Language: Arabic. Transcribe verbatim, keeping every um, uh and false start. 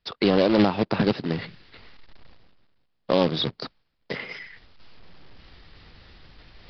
يعني انا اللي هحط حاجة في دماغي. اه بالظبط.